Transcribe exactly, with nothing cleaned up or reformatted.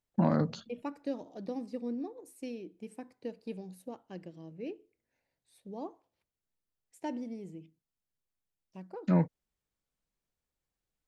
Ouais, ok. Les facteurs d'environnement, c'est des facteurs qui vont soit aggraver, soit stabiliser. D'accord? Ok.